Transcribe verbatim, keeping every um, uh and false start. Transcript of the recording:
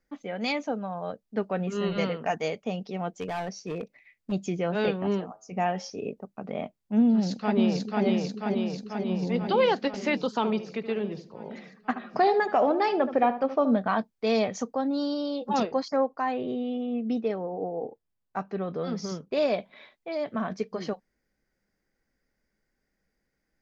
ますよね。そのどこに住んでるかで天気も違うし、日常生活も違うしとかで、うんうん、確かに確かに確かに確かに。え、どうやって生徒さん見つけてるんですか？あ、これなんかオンラインのプラットフォームがあって、そこに自己紹介ビデオをアップロードして、はい、で、まあ自己紹介